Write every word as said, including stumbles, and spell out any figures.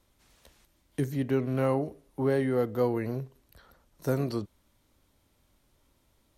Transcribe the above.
If you don't know where you are going, then the